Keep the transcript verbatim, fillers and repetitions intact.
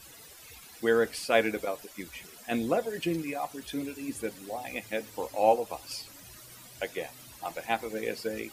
We're excited about the future and leveraging the opportunities that lie ahead for all of us. Again, on behalf of A S A,